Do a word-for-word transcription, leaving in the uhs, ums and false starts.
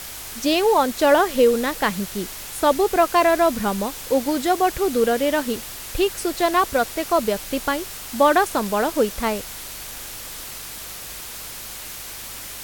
ଯେଉଁ ଅଞ୍ଚଳ ହେଉନା କାହିଁକି, ସବୁ ପ୍ରକାରର ଭ୍ରମ ଓ ଗୁଜବଠୁ ଦୂରରେ ରହି ଠିକ୍ ସୂଚନା ପ୍ରତ୍ୟେକ ବ୍ୟକ୍ତି ପାଇଁ ବଡ଼ ସମ୍ବଳ ହୋଇଥାଏ ।